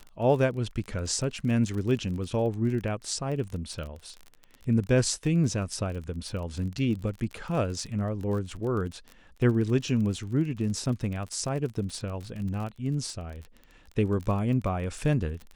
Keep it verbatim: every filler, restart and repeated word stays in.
All that was because such men's religion was all rooted outside of themselves, in the best things outside of themselves indeed, but because, in our Lord's words, their religion was rooted in something outside of themselves and not inside, they were by and by offended